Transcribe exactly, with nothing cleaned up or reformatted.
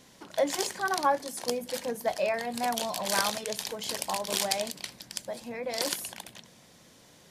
It's just kind of hard to squeeze because the air in there won't allow me to squish it all the way. But here it is.